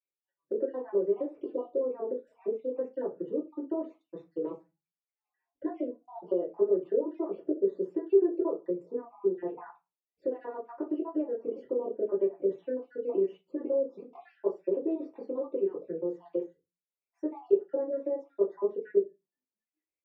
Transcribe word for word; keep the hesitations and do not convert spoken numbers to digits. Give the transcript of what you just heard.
ウクライナのゼレンスキー大統領の潜水としては不十分と主張しています。他の一方で、この上限を低くしすぎると別の問題だ。それから価格表現が厳しくなることで、ロシア側の輸出量自体を制限してしまうという可能性です。すでにウクライナ戦争の長期化に